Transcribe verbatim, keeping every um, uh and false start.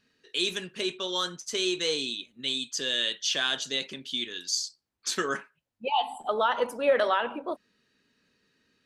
Even people on T V need to charge their computers. Yes, a lot. It's weird. A lot of people